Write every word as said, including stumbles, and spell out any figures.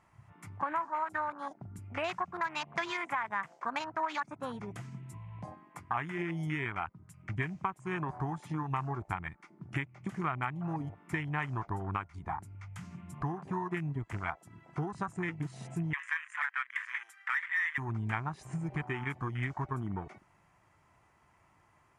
この報道に、米国のネットユーザーがコメントを寄せている。アイエーイーエー は、原発への投資を守るため、結局は何も言っていないのと同じだ。東京電力は、放射性物質に汚染された水を大量に流し続けているということにも